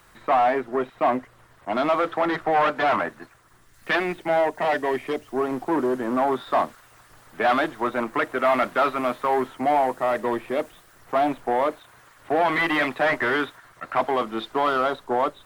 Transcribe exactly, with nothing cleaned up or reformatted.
size were sunk and another twenty-four damaged. Ten small cargo ships were included in those sunk. Damage was inflicted on a dozen or so small cargo ships, transports, four medium tankers, a couple of destroyer escorts,